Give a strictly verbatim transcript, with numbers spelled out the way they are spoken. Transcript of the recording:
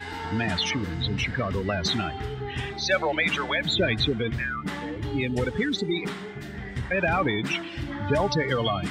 Mass shootings in Chicago last night. Several major websites have been down in what appears to be an outage. Delta Airlines